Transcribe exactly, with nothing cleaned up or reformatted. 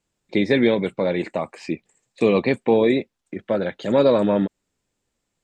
che gli servivano per pagare il taxi. Solo che poi il padre ha chiamato la mamma